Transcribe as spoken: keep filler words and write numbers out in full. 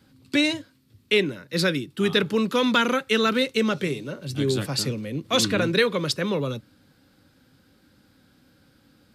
P N, és a dir, twitter punt com barra L B M P N, es diu fàcilment. Òscar Andreu, com estem? Molt bona tarda.